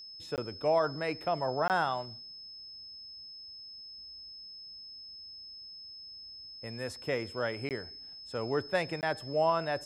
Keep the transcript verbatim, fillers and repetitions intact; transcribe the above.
so the guard may come around. In this case right here. So we're thinking that's one, that's